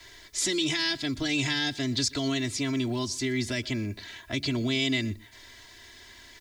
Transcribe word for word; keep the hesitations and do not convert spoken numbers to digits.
simming half and playing half and just going and see how many World Series I can I can win. And